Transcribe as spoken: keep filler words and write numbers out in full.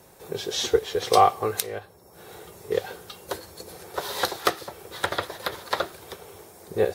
Let's just switch this light on here. Yeah. Yeah,